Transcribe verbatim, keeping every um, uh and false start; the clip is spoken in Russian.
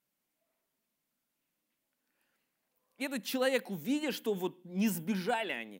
И этот человек, увидя, что вот не сбежали они,